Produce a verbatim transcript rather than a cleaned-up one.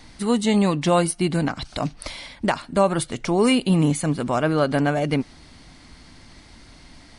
izvođenju Joyce DiDonato. Da, dobro ste čuli i nisam zaboravila da navedem